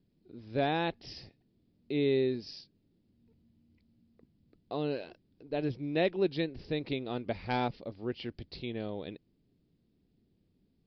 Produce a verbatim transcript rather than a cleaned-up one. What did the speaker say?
that is uh, that is negligent thinking on behalf of Richard Pitino and